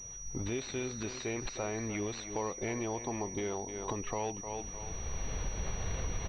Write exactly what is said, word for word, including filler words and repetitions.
This is the same sign used for any automobile controlled